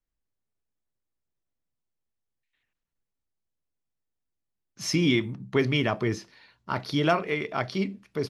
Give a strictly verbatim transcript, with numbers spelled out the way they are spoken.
Sí, pues mira, pues aquí, el ar- eh, aquí pues